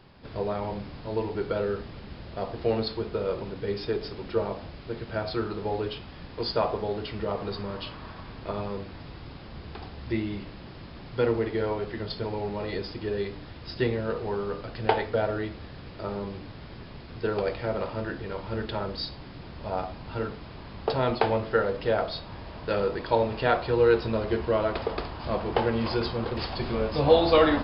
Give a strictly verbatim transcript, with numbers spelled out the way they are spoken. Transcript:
allow them a little bit better uh, performance with the, when the bass hits. It'll drop the capacitor to the voltage. It'll stop the voltage from dropping as much. Um, the better way to go if you're going to spend a little more money is to get a Stinger or a Kinetic battery. Um, they're like having a hundred, you know, hundred times, uh, hundred times one farad caps. The, they call them the cap killer. It's another good product, uh, but we're going to use this one for this particular. The hole's already